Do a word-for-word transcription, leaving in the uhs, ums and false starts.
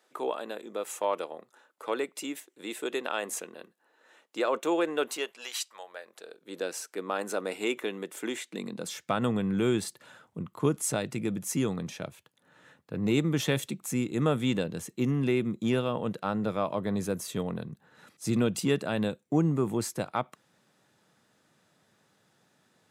einer Überforderung, kollektiv wie für den Einzelnen. Die Autorin notiert Lichtmomente, wie das gemeinsame Häkeln mit Flüchtlingen, das Spannungen löst und kurzzeitige Beziehungen schafft. Daneben beschäftigt sie immer wieder das Innenleben ihrer und anderer Organisationen. Sie notiert eine unbewusste Ab-